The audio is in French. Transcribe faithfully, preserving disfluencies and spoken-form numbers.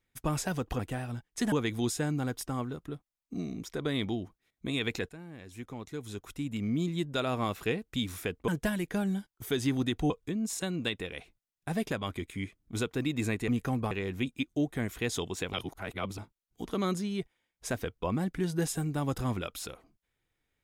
Vous pensez à votre procaire, là. Tu sais, avec vos scènes dans la petite enveloppe, là. Hum, c'était bien beau. Mais avec le temps, ce vieux compte-là vous a coûté des milliers de dollars en frais, puis vous faites pas dans le temps à l'école, là. Vous faisiez vos dépôts à une scène d'intérêt. Avec la banque Q, vous obtenez des intérêts comptes bancaires élevés et aucun frais sur vos serveurs. Autrement dit, ça fait pas mal plus de scènes dans votre enveloppe, ça.